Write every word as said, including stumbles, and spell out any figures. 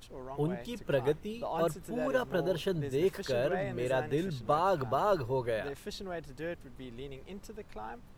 उनकी प्रगति और पूरा प्रदर्शन देखकर मेरा दिल बाग बाग हो गया।